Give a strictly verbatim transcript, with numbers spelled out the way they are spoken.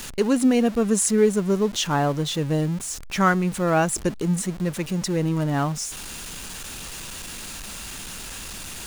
It was made up of a series of little childish events, charming for us but insignificant to anyone else.